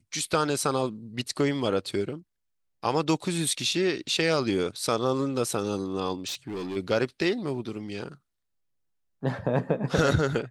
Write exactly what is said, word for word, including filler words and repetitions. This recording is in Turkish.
üç yüz tane sanal Bitcoin var atıyorum. Ama dokuz yüz kişi şey alıyor. Sanalın da sanalını almış gibi oluyor. Garip değil mi bu durum ya?